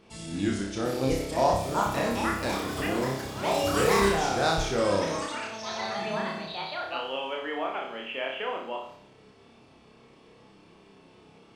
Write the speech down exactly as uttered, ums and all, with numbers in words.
Music journalist, author, and presenter of Ray Shasho. Hello everyone, I'm Ray Shasho, and welcome.